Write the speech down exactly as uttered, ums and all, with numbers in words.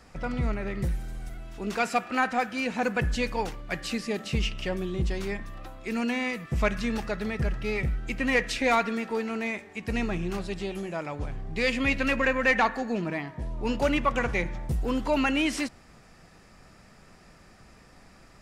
खत्म नहीं होने देंगे। उनका सपना था कि हर बच्चे को अच्छी से अच्छी शिक्षा मिलनी चाहिए। इन्होंने फर्जी मुकदमे करके इतने अच्छे आदमी को इन्होंने इतने महीनों से जेल में डाला हुआ है। देश में इतने बड़े बड़े डाकू घूम रहे हैं, उनको नहीं पकड़ते। उनको मनीष